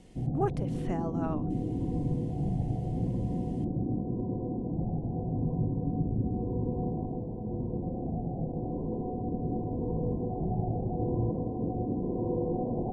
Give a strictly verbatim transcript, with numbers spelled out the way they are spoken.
What a fellow!